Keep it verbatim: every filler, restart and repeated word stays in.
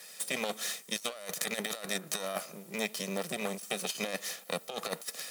izvajati, ker ne bi radi, da nekaj naredimo in spet začne pokati.